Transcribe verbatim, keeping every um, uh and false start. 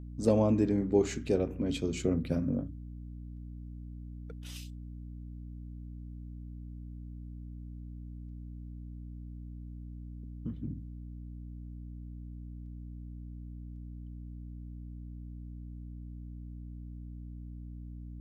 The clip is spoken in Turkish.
zaman dilimi boşluk yaratmaya çalışıyorum kendime.